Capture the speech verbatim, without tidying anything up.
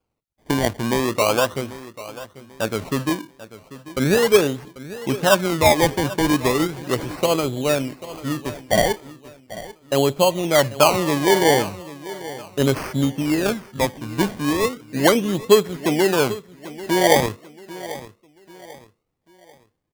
who are familiar with our lessons, as I should be. And here it is, we're talking about lesson thirty days, where Shoshana's learned sneaker start, and we're talking about buying the linen in a sneaky year, but this year, when do you purchase the linen for